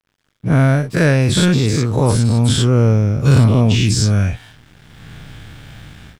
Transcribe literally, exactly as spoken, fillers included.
那在升级这个过程中，除了二氧化五 T 之外，